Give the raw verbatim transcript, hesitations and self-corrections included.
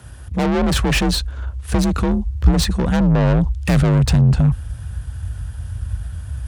My warmest wishes, physical, political and moral, ever attend her.